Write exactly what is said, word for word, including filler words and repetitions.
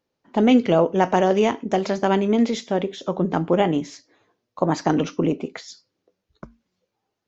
També inclou la paròdia dels esdeveniments històrics o contemporanis, com escàndols polítics.